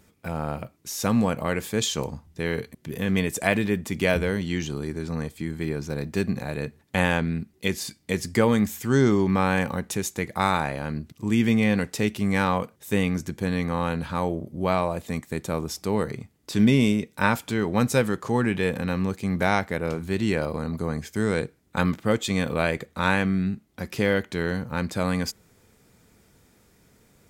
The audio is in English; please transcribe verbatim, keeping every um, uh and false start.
uh, somewhat artificial. They're, I mean, it's edited together. Usually, there's only a few videos that I didn't edit, and it's it's going through my artistic eye. I'm leaving in or taking out things depending on how well I think they tell the story. To me, after once I've recorded it and I'm looking back at a video and I'm going through it, I'm approaching it like I'm a character. I'm telling a